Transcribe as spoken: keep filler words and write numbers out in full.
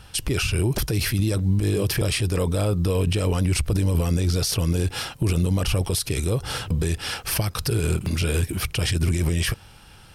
spieszył. W tej chwili jakby otwiera się droga do działań już podejmowanych ze strony Urzędu Marszałkowskiego, by fakt, że w czasie drugiej wojny światowej